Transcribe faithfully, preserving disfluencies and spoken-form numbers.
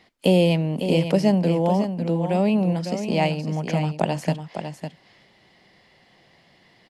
Em, y después en Draw- Drawing no sé si hay mucho más para hacer.